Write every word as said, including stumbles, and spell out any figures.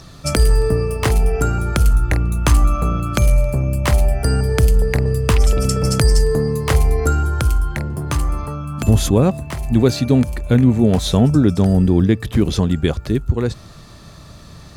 Bonsoir, nous voici donc à nouveau ensemble dans nos lectures en liberté pour la